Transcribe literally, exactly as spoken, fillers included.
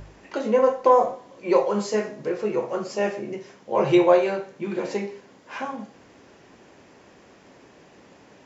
because you never talk your own self, breakfast your own self, all haywire. You can say how.